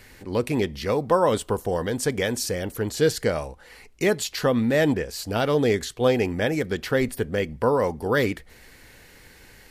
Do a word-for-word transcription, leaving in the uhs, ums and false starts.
looking at Joe Burrow's performance against San Francisco. It's tremendous, not only explaining many of the traits that make Burrow great,